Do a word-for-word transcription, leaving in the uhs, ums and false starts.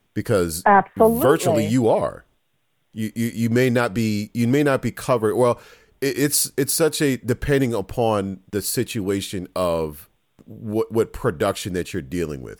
because Absolutely. virtually you are. You, you you may not be you may not be covered. Well, it, it's it's such a depending upon the situation of what what production that you're dealing with.